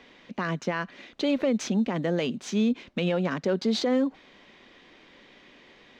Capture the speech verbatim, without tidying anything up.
大家这一份情感的累积，没有亚洲之声